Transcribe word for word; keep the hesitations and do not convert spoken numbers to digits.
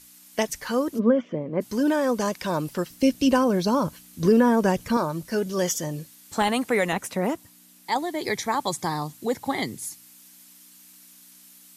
That's code LISTEN at Blue Nile dot com for fifty dollars off. Blue Nile dot com, code LISTEN. Planning for your next trip? Elevate your travel style with Quince.